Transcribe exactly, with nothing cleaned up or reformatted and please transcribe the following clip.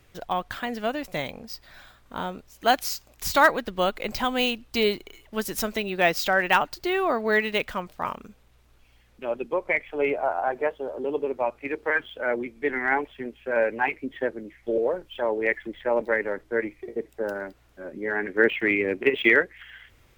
all kinds of other things. Um, let's start with the book and tell me, did was it something you guys started out to do, or where did it come from? No, the book actually, uh, I guess a, a little bit about Peter Press. Uh, we've been around since uh, nineteen seventy-four, so we actually celebrate our thirty-fifth uh, uh, year anniversary uh, this year.